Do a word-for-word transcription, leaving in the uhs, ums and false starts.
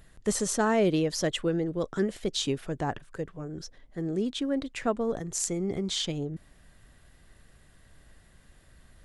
The society of such women will unfit you for that of good ones, and lead you into trouble and sin and shame.